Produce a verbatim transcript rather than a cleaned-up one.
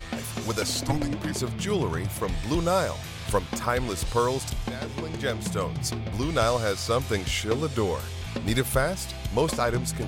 with a stunning piece of jewelry from Blue Nile. From timeless pearls to dazzling gemstones, Blue Nile has something she'll adore. Need it fast? Most items can